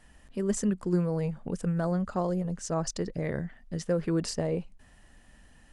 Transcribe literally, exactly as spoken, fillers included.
He listened gloomily, with a melancholy and exhausted air, as though he would say,